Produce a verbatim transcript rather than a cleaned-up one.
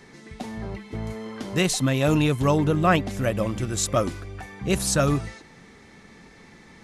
This may only have rolled a light thread onto the spoke. If so,